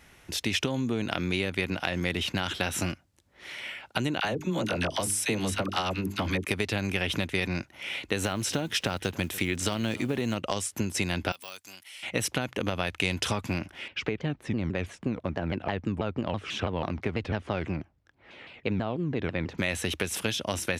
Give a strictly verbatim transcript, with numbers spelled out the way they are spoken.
Die Sturmböen am Meer werden allmählich nachlassen. An den Alpen und an der Ostsee muss am Abend noch mit Gewittern gerechnet werden. Der Samstag startet mit viel Sonne, über den Nordosten ziehen ein paar Wolken. Es bleibt aber weitgehend trocken. Später ziehen im Westen und an den Alpen Wolken auf, Schauer und Gewitter folgen. Im Norden wird der Wind mäßig bis frisch Ostwest